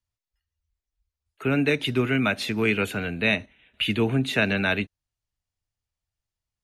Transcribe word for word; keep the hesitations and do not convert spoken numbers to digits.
그런데 기도를 마치고 일어서는데 비도 흔치 않은 아리